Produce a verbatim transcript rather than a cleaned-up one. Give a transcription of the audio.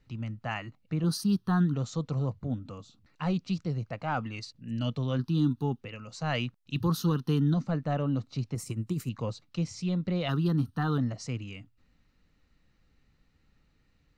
sentimental, pero sí están los otros dos puntos. Hay chistes destacables, no todo el tiempo, pero los hay, y por suerte no faltaron los chistes científicos que siempre habían estado en la serie.